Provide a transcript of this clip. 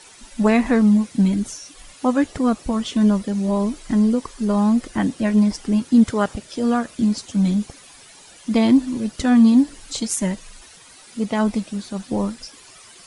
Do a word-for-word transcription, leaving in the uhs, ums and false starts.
where her movements over to a portion of the wall and looked long and earnestly into a peculiar instrument. Then, returning, she said, without the use of words,